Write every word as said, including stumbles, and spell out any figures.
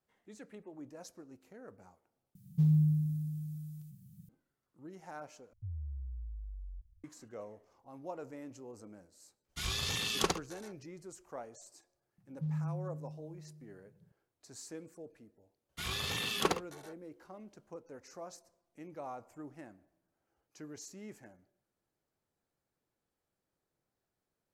These are people we desperately care about. Rehash a weeks ago on what evangelism is. It's presenting Jesus Christ in the power of the Holy Spirit to sinful people in order that they may come to put their trust in God through Him, to receive Him,